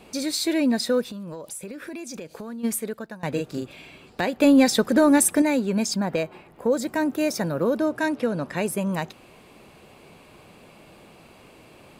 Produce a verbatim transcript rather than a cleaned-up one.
はちじゅっしゅるいの商品をセルフレジで購入することができ、売店や食堂が少ない夢洲で工事関係者の労働環境の改善が